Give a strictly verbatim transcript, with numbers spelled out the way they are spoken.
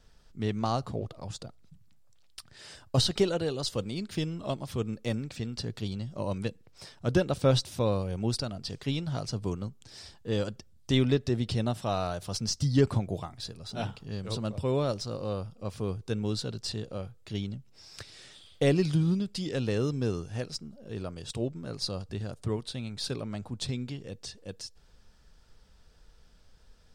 med meget kort afstand. Og så gælder det ellers for den ene kvinde om at få den anden kvinde til at grine og omvendt. Og den, der først får modstanderen til at grine, har altså vundet. Øh, og det er jo lidt det, vi kender fra, fra sådan en stigerkonkurrence eller sådan. Ja, øh, så man prøver altså at, at få den modsatte til at grine. Alle lydene, de er lavet med halsen, eller med struben, altså det her throat singing, selvom man kunne tænke, at, at